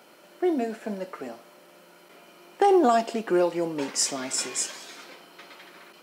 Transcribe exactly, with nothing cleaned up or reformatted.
Remove from the grill. Then lightly grill your meat slices.